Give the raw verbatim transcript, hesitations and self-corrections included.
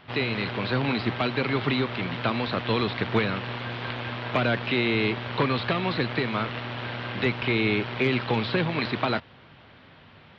En el Consejo Municipal de Río Frío, que invitamos a todos los que puedan, para que conozcamos el tema de que el Consejo Municipal